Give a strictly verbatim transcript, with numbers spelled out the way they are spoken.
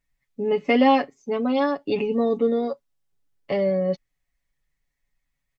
Mesela sinemaya ilgim olduğunu e,